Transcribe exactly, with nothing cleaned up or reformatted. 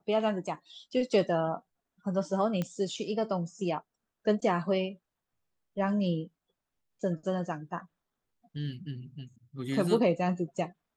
不要这样子讲，就觉得很多时候你失去一个东西啊，更加会让你真正的长大。嗯嗯嗯，我觉得可不可以这样子讲？